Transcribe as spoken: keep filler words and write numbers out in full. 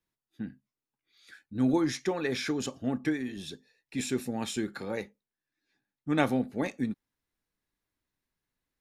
Hum. Nous rejetons les choses honteuses qui se font en secret. Nous n'avons point une